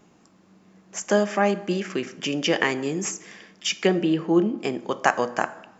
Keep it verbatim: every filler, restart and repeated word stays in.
Stir Fry beef with ginger onions Chicken Bee Hoon and Otak Otak